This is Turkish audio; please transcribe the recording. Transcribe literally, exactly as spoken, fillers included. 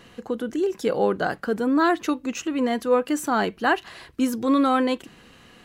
kodu değil ki orada. Kadınlar çok güçlü bir network'e sahipler. Biz bunun örnek